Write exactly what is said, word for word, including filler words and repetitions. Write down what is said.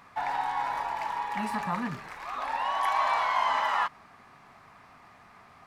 Thanks for coming.